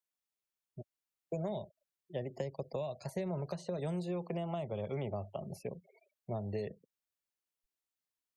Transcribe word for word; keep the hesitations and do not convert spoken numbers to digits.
僕のやりたいことは、火星も昔はよんじゅうおくねんまえぐらい海があったんですよ。なんで、